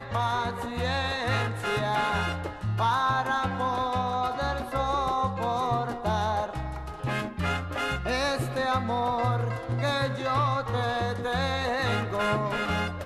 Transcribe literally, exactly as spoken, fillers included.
Paciencia para poder soportar este amor que yo te tengo.